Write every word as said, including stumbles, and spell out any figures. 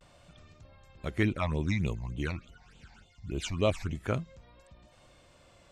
aquel anodino mundial de Sudáfrica,